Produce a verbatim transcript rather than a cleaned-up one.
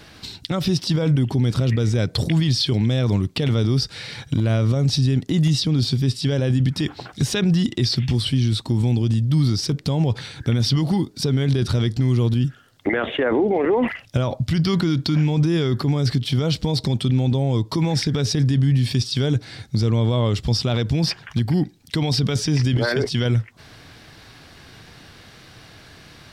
Un festival de court-métrage basé à Trouville-sur-Mer dans le Calvados. La vingt-sixième édition de ce festival a débuté samedi et se poursuit jusqu'au vendredi douze septembre. Ben, merci beaucoup Samuel d'être avec nous aujourd'hui. Merci à vous, bonjour. Alors, plutôt que de te demander euh, comment est-ce que tu vas, je pense qu'en te demandant euh, comment s'est passé le début du festival, nous allons avoir, euh, je pense, la réponse. Du coup, comment s'est passé ce début ouais, de festival ?